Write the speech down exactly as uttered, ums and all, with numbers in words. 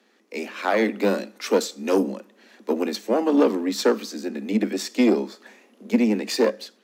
A hired gun trusts no one, but when his former lover resurfaces in the need of his skills, Gideon accepts.